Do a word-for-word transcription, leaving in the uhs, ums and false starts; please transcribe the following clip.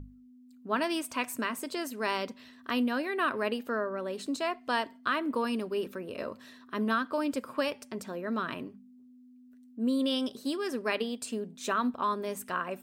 One of these text messages read, "I know you're not ready for a relationship, but I'm going to wait for you. I'm not going to quit until you're mine." Meaning he was ready to jump on this guy